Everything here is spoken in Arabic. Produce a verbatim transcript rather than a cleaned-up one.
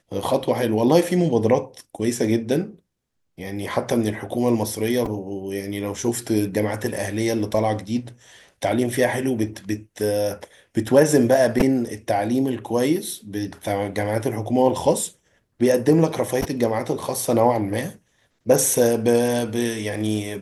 خطوة حلوة والله، في مبادرات كويسة جدا يعني حتى من الحكومة المصرية. ويعني لو شفت الجامعات الأهلية اللي طالعة جديد، التعليم فيها حلو. بت بت بتوازن بقى بين التعليم الكويس بتاع جامعات الحكومة والخاص، بيقدم لك رفاهية الجامعات الخاصة نوعا ما، بس ب ب يعني